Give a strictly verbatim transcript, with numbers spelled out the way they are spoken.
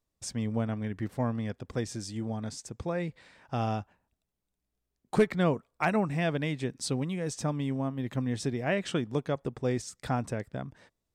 ask me when I'm going to be performing at the places you want us to play. Uh, quick note, I don't have an agent. So when you guys tell me you want me to come to your city, I actually look up the place, contact them.